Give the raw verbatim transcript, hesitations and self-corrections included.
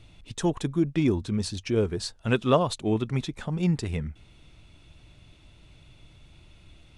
He talked a good deal to Missus Jervis, and at last ordered me to come in to him.